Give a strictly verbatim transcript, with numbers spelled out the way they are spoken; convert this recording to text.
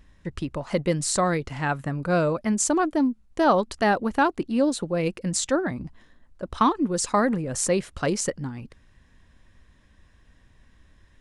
People had been sorry to have them go, and some of them felt that without the eels awake and stirring, the pond was hardly a safe place at night.